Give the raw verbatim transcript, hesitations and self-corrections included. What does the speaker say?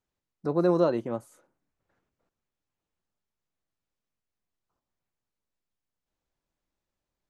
どこでもドアで行きます。